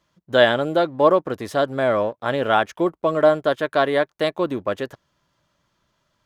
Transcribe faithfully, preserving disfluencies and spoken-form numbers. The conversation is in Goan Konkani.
दयानंदाक बरो प्रतिसाद मेळ्ळो आनी राजकोट पंगडान ताच्या कार्याक तेंको दिवपाचें थारायलें.